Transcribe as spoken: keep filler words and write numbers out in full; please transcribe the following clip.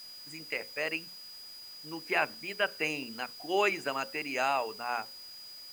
interferem no que a vida tem, na coisa material, na,